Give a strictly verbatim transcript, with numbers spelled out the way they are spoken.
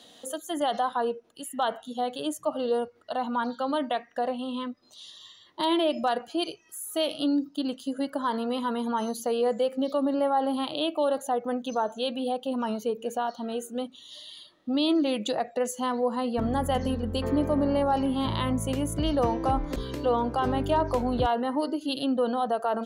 सबसे ज़्यादा हाइप इस बात की है कि इसको खलील रहमान कमर डायरेक्ट कर रहे हैं। एंड एक बार फिर से इनकी लिखी हुई कहानी में हमें हुमायूं सईद देखने को मिलने वाले हैं। एक और एक्साइटमेंट की बात यह भी है कि हुमायूं सईद के साथ हमें इसमें मेन लीड जो एक्टर्स हैं वो हैं यमुना ज़ैदी देखने को मिलने वाली हैं। एंड सीरियसली लोगों का लोगों का मैं क्या कहूँ यार, मैं खुद ही इन दोनों अदाकारों